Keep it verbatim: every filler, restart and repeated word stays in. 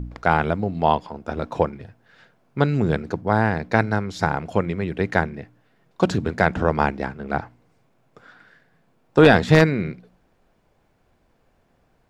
การและมุมมองของแต่ละคนเนี่ยมันเหมือนกับว่าการนำสามคนนี้มาอยู่ด้วยกันเนี่ยก็ถือเป็นการทรมานอย่างหนึ่งละตัวอย่างเช่น